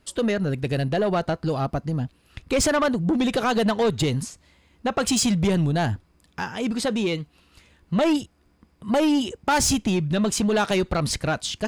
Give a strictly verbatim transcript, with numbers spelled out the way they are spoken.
customer, nadagdagan ng dalawa, tatlo, apat, lima. Kaysa naman bumili ka kagad ng audience na pagsisilbihan mo na. Ah, ibig sabihin, may may positive na magsimula kayo from scratch.